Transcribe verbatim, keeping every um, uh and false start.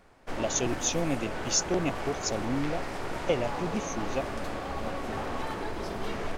La soluzione del pistone a corsa lunga è la più diffusa.